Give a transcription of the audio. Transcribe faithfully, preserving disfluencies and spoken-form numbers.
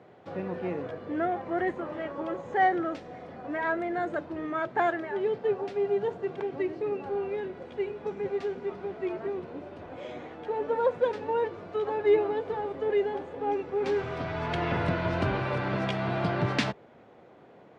¿Usted no quiere? No, por eso me con celos, me amenaza con matarme. Yo tengo medidas de protección con él, cinco medidas de protección. Cuando va a estar muerto todavía las autoridades van por él.